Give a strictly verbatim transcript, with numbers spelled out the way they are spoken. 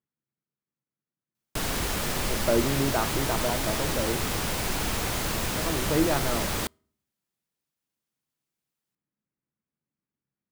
Tự nhiên đi tập đi tập là anh phải tốn tiền, nó có miễn phí cho anh đâu.